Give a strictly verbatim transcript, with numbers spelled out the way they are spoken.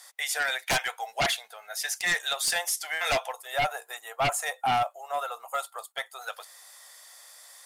e hicieron el cambio con Washington. Así es que los Saints tuvieron la oportunidad de, de llevarse a uno de los mejores prospectos de la posición.